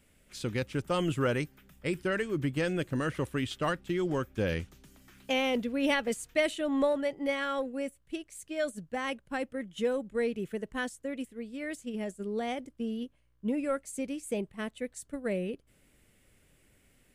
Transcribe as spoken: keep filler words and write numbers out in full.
So get your thumbs ready. eight thirty, we begin the commercial-free start to your workday. And we have a special moment now with Peekskill's bagpiper Joe Brady. For the past thirty-three years, he has led the New York City Saint Patrick's Parade.